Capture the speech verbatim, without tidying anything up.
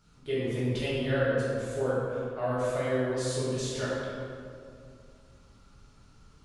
Getting within ten yards before our fire was so destructive.